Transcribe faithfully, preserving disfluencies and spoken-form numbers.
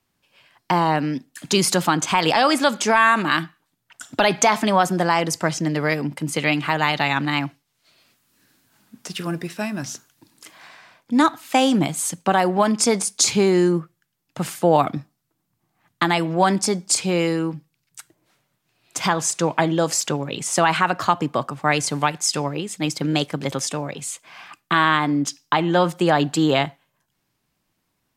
um, do stuff on telly. I always loved drama, but I definitely wasn't the loudest person in the room, considering how loud I am now. Did you want to be famous? Not famous, but I wanted to perform. And I wanted to tell stories. I love stories. So I have a copybook of where I used to write stories and I used to make up little stories. And I love the idea